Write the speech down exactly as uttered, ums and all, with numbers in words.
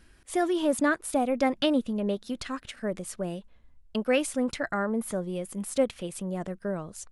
Sylvie has not said or done anything to make you talk to her this way. And Grace linked her arm in Sylvia's and stood facing the other girls.